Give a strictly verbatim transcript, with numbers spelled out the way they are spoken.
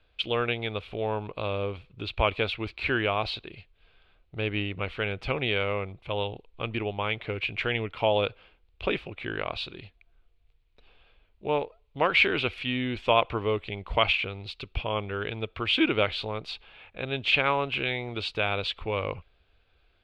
learning in the form of this podcast with curiosity. Maybe my friend Antonio and fellow Unbeatable Mind coach in training would call it playful curiosity. Well, Mark shares a few thought-provoking questions to ponder in the pursuit of excellence and in challenging the status quo.